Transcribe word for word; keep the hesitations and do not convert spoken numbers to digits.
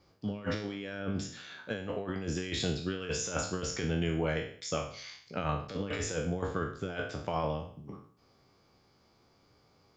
large O E Ms and organizations really assess risk in a new way. So, uh, but like I said, more for that to follow.